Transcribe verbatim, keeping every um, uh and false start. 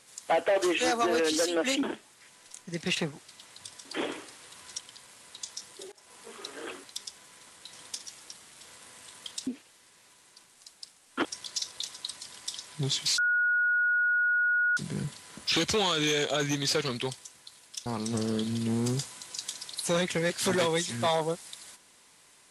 Attendez, je vais donne ma fille. Dépêchez-vous. Je réponds à des, à des messages en même temps. C'est vrai que le mec faut lui envoyer par envoi.